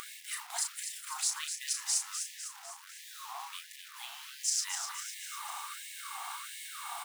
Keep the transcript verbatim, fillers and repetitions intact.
It wasn't his first night business, though. Maybe they sell it.